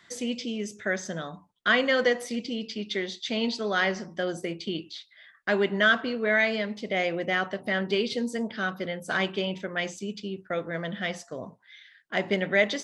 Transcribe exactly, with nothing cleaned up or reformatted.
C T is personal. I know that C T teachers change the lives of those they teach. I would not be where I am today without the foundations and confidence I gained from my C T program in high school. I've been a registered